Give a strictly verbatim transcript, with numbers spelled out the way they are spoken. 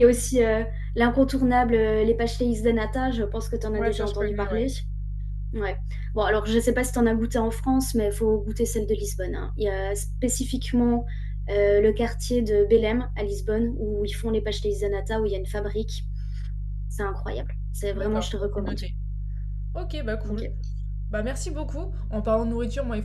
Il y a aussi, heu, l'incontournable, heu, les pastéis de nata, je pense que tu en as Ouais, déjà ça je entendu connais, ouais. parler? Ouais. Bon, alors je sais pas si tu en as goûté en France, mais il faut goûter celle de Lisbonne, hein. Il y a spécifiquement, heu, le quartier de Belém à Lisbonne où ils font les pastéis de nata, où il y a une fabrique. C'est incroyable. C'est vraiment, je D'accord, te c'est recommande. noté. OK, bah cool. OK. Bah merci beaucoup. En parlant de nourriture, moi, il